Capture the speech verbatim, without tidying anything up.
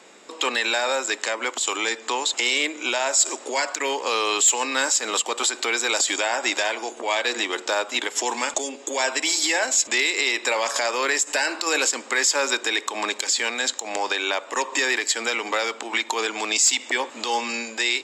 toneladas de cable obsoletos en las cuatro uh, zonas, en los cuatro sectores de la ciudad, Hidalgo, Juárez, Libertad y Reforma, con cuadrillas de eh, trabajadores tanto de las empresas de telecomunicaciones como de la propia Dirección de Alumbrado Público del municipio, donde